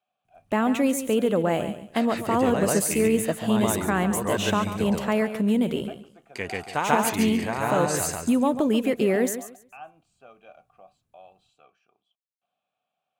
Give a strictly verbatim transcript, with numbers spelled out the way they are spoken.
Boundaries faded away, and what followed was a series of heinous crimes that shocked the entire community. Trust me, folks, you won't believe your ears.